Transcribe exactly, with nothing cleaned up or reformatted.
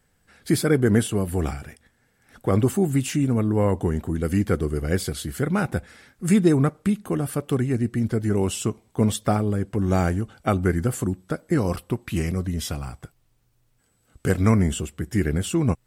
Si sarebbe messo a volare. Quando fu vicino al luogo in cui la vita doveva essersi fermata, vide una piccola fattoria dipinta di rosso, con stalla e pollaio, alberi da frutta e orto pieno di insalata. Per non insospettire nessuno,